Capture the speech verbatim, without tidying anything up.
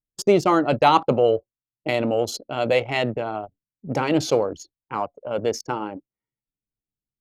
these aren't adoptable animals. Uh, they had uh, dinosaurs out uh, this time.